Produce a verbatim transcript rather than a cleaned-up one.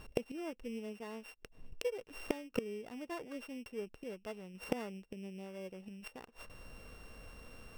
If your opinion is asked, give it frankly and without wishing to appear better informed than the narrator himself.